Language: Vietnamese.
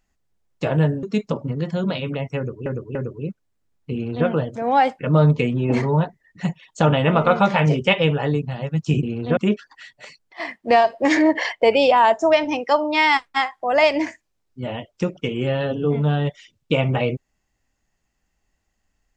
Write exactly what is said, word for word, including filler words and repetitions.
trở nên tiếp tục những cái thứ mà em đang theo đuổi theo đuổi theo đuổi. Thì Ừ, rất là đúng rồi. cảm ơn chị nhiều luôn á. Sau này nếu Ừ, mà có ừ. khó khăn Chị- gì chắc em lại liên hệ với chị ừ, rất tiếp. được. Thế thì à, chúc em thành công nha, cố lên. Dạ chúc chị ờ, luôn ờ, tràn đầy